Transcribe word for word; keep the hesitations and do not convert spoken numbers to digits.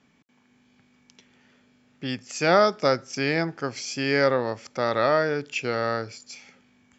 пятьдесят оттенков серого вторая часть